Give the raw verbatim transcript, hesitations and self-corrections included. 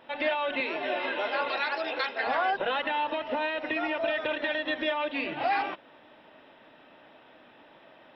ਅੱਗੇ ਆਓ ਜੀ ਰਾਜਾ ਆਬਦ ਸਾਹਿਬ ਟੀਵੀ ਆਪਰੇਟਰ ਜਿਹੜੇ ਜਿੱਤੇ ਆਓ ਜੀ।